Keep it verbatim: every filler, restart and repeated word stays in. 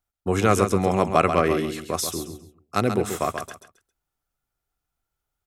Možná za to mohla barva jejich vlasů, anebo fakt,